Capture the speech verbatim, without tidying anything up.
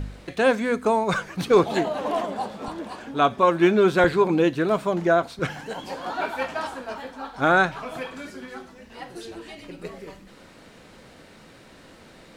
C'est un vieux con. La Paul de nos ajournés, c'est l'enfant de garce. Hein?